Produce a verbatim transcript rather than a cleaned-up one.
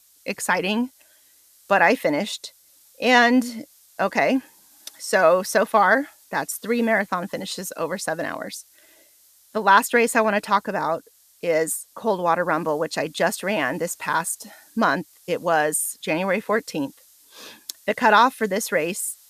exciting, but I finished. And okay, so, so far, that's three marathon finishes over seven hours. The last race I want to talk about is Coldwater Rumble, which I just ran this past month. It was January fourteenth. The cutoff for this race